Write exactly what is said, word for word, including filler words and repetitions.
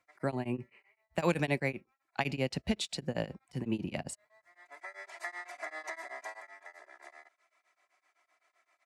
grilling, that would have been a great idea to pitch to the to the media.